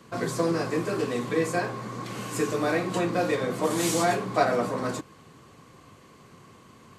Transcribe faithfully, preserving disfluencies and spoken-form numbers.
La persona dentro de la empresa se tomará en cuenta de forma igual para la formación.